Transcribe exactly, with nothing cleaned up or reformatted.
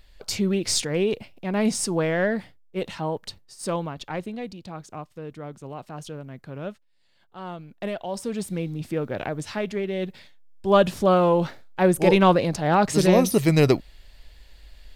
two weeks straight. And I swear it helped so much. I think I detoxed off the drugs a lot faster than I could have. Um, and it also just made me feel good. I was hydrated, blood flow. I was well, getting all the antioxidants. There's a lot of stuff in there that